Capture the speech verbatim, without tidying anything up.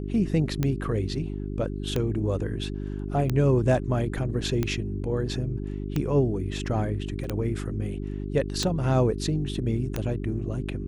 He thinks me crazy, but so do others. I know that my conversation bores him. He always tries to get away from me, yet somehow it seems to me that I do like him.